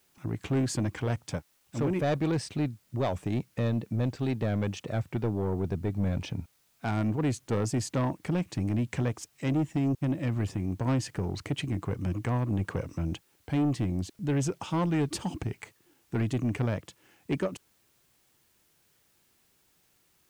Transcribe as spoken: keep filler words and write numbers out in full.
a recluse and a collector. So he, fabulously wealthy and mentally damaged after the war with a big mansion. And what he does is start collecting, and he collects anything and everything, bicycles, kitchen equipment, garden equipment, paintings. There is hardly a topic that he didn't collect. It got